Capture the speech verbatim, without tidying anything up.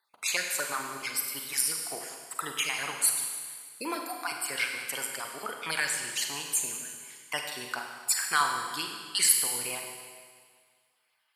общаться на множестве языков, включая русский, и могу поддерживать разговор на различные темы, такие как технологии, история,